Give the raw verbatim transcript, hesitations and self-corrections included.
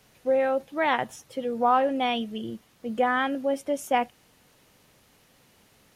Real threats to the Royal Navy began with the Second